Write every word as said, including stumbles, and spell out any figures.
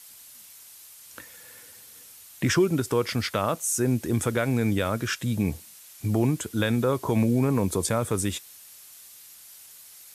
Die Schulden des deutschen Staats sind im vergangenen Jahr gestiegen. Bund, Länder, Kommunen und Sozialversicherungen